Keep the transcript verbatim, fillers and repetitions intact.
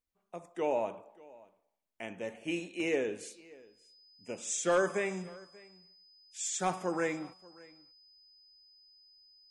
of God, and that he is the serving, suffering